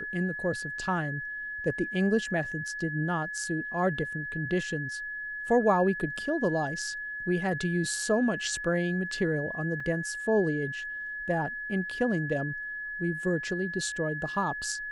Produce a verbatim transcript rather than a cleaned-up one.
in the course of time that the English methods did not suit our different conditions, for while we could kill the lice, we had to use so much spraying material on the dense foliage that, in killing them, we virtually destroyed the hops.